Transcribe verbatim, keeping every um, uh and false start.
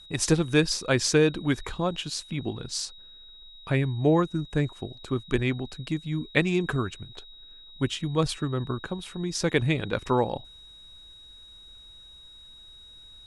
Instead of this, I said with conscious feebleness, I am more than thankful to have been able to give you any encouragement, which you must remember comes from me second-hand after all.